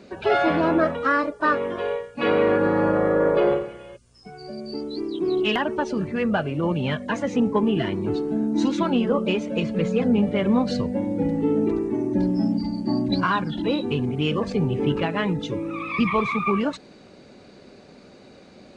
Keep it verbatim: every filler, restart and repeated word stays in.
que se llama arpa. El arpa surgió en Babilonia hace cinco mil años. Su sonido es especialmente hermoso. Arpe en griego significa gancho, y por su curioso